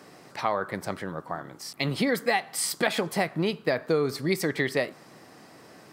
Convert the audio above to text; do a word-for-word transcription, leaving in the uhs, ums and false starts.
power consumption requirements. And here's that special technique that those researchers at